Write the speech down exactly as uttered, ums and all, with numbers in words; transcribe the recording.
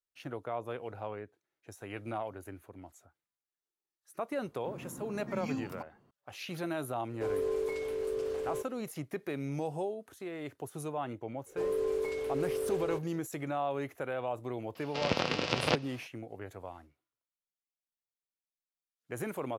dokázali odhalit, že se jedná o dezinformace. Snad jen to, že jsou nepravdivé a šířené záměry. Následující typy mohou při jejich posuzování pomoci a nechcou varovnými signály, které vás budou motivovat k důslednějšímu ověřování. Dezinformace